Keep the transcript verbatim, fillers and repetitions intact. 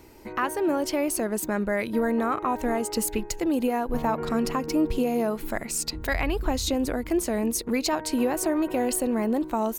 As a military service member, you are not authorized to speak to the media without contacting P A O first. For any questions or concerns, reach out to U S Army Garrison Rhineland Falls